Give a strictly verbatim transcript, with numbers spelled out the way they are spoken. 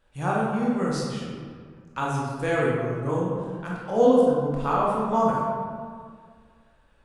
He had a numerous issue, as is very well known, and all of them were powerful monarchs.